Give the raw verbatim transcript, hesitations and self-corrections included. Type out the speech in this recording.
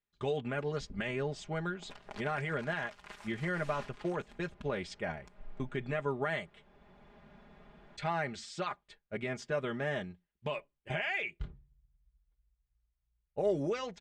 Gold medalist male swimmers? You're not hearing that. You're hearing about the fourth, fifth place guy who could never rank. Time sucked against other men, but hey! Oh, Will